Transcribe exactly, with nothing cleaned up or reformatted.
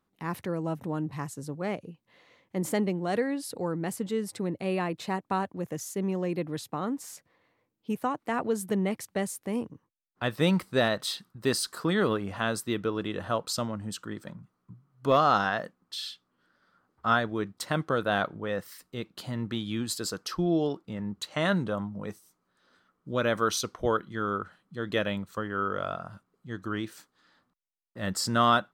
after a loved one passes away, and sending letters or messages to an A I chatbot with a simulated response, he thought that was the next best thing. I think that this clearly has the ability to help someone who's grieving, but I would temper that with it can be used as a tool in tandem with whatever support you're you're getting for your uh, your grief. And it's not